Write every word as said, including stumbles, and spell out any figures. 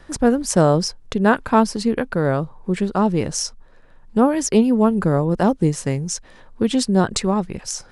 by themselves do not constitute a girl, which is obvious, nor is any one girl without these things, which is not too obvious.